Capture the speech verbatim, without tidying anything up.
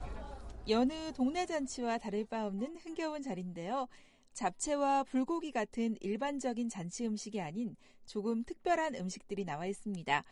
여느 동네 잔치와 다를 바 없는 흥겨운 자리인데요. 잡채와 불고기 같은 일반적인 잔치 음식이 아닌 조금 특별한 음식들이 나와 있습니다.